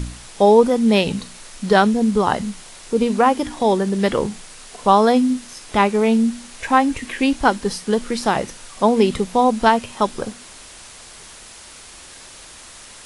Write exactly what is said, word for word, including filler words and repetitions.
old and maimed, dumb and blind, with a ragged hole in the middle, crawling, staggering, trying to creep up the slippery sides, only to fall back helpless.